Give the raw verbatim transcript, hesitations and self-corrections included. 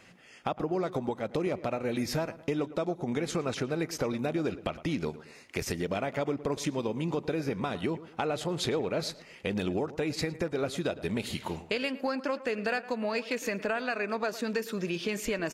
aprobó la convocatoria para realizar el octavo Congreso Nacional Extraordinario del partido, que se llevará a cabo el próximo domingo tres de mayo a las once horas en el World Trade Center de la Ciudad de México. El encuentro tendrá como eje central la renovación de su dirigencia nacional